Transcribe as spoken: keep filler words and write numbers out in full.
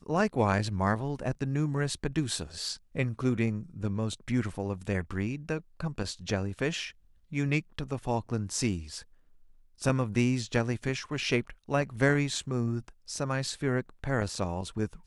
likewise marveled at the numerous Pedusas, including the most beautiful of their breed, the compassed jellyfish, unique to the Falkland Seas. Some of these jellyfish were shaped like very smooth, semi-spheric parasols with